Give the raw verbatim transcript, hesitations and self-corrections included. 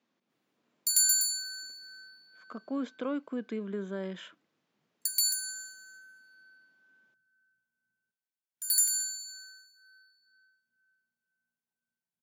в какую стройку и ты влезаешь?